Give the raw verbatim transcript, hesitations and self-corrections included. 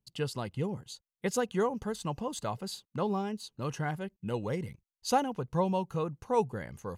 just like yours. It's like your own personal post office. No lines, no traffic, no waiting. Sign up with promo code PROGRAM for a